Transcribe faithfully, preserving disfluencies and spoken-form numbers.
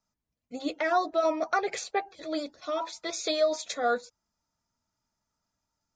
The album unexpectedly tops the sales charts.